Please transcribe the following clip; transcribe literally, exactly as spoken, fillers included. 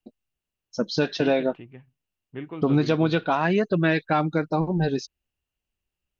सबसे अच्छा ठीक है रहेगा। ठीक है, बिल्कुल सर तुमने जब बिल्कुल। मुझे कहा ही है तो मैं एक काम करता हूँ, मैं